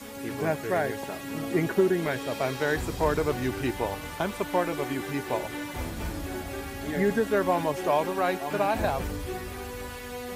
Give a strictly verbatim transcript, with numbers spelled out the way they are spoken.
people. That's right. Yourself. Including myself. I'm very supportive of you people. I'm supportive of you people. You deserve almost all the rights that I have.